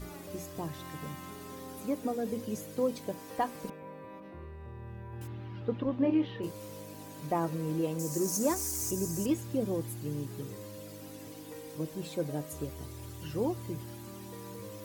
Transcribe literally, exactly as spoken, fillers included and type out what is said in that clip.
фисташковым. Цвет молодых листочков так что трудно решить, давние ли они друзья или близкие родственники. Вот еще два цвета – желтый